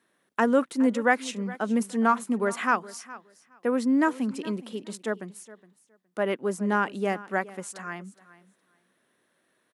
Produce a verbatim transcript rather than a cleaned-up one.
I looked in the direction of Mister Nosnibor's house. There was nothing to indicate disturbance, but it was not yet breakfast time.